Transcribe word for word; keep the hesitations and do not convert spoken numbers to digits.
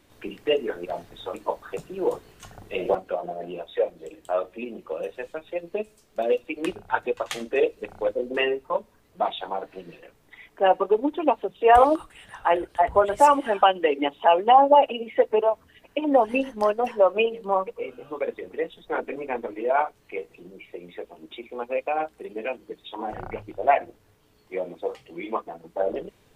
criterios, digamos, que son objetivos en cuanto a la validación del estado clínico de ese paciente, va a definir a qué paciente después el médico va a llamar primero. Claro, porque muchos lo asociaban, al, a, cuando estábamos en pandemia, se hablaba y dice, pero es lo mismo, no es lo mismo. Es muy parecido. Eso es una técnica en realidad que se inició hace muchísimas décadas, primero lo que se llama garantía hospitalaria. Digo, nosotros tuvimos lamentablemente